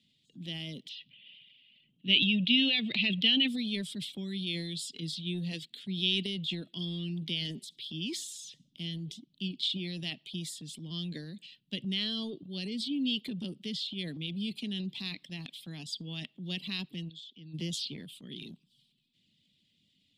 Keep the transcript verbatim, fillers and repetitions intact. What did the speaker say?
that that you do ever, have done every year for four years is you have created your own dance piece, and each year that piece is longer. But now, what is unique about this year? Maybe you can unpack that for us. What what happens in this year for you?